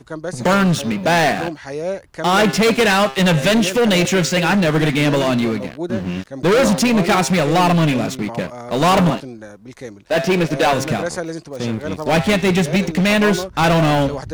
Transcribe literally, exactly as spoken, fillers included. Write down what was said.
burns me bad. I take it out in a vengeful nature of saying I'm never going to gamble on you again. Mm-hmm. There was a team that cost me a lot of money last weekend. A lot of money. That team is the Dallas Cowboys. Why can't they just beat the Commanders? I don't know.